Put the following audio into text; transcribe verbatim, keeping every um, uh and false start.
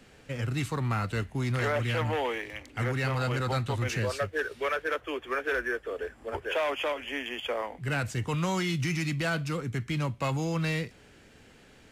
eh, riformato e a cui noi Grazie auguriamo, a voi. auguriamo Grazie davvero tanto successo. Buonasera, buonasera a tutti, buonasera direttore. Buonasera. Ciao, ciao Gigi, ciao. Grazie, con noi Gigi Di Biagio e Peppino Pavone.